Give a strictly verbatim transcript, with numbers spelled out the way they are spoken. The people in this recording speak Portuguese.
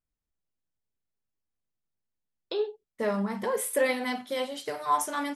Então, é tão estranho, né? Porque a gente tem um relacionamento